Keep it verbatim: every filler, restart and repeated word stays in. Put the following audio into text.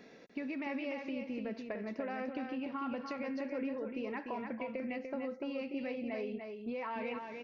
क्योंकि मैं भी ऐसी ही थी बचपन में थोड़ा, क्योंकि हाँ बच्चों के अंदर थोड़ी होती है ना कॉम्पिटिटिवनेस, तो होती है कि भाई नहीं ये आगे